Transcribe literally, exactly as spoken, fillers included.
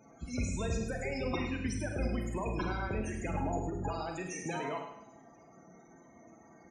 These legends, there ain't no need to be stepping. We flow grinding, got them all rewinding. Now they all